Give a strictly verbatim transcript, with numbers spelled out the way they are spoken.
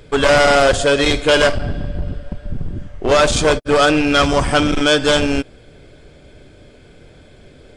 لا شريك له وأشهد أن محمدًا